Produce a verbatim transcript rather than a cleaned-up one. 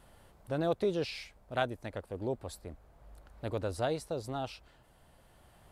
Da ne otiđeš raditi nekakve gluposti, nego da zaista znaš